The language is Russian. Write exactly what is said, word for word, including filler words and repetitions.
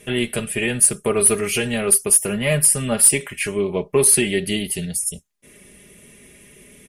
Конференция по разоружению распространяется на все ключевые вопросы ее деятельности.